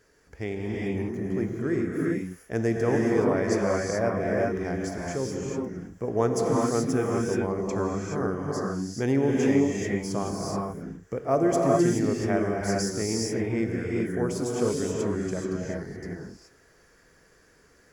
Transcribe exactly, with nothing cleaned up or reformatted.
pain and incomplete grief, and they don't realize how badly it impacts their children. But once confronted with the long-term harms, many will change and soften. But others continue a pattern of sustained behavior that forces children to reject a parent.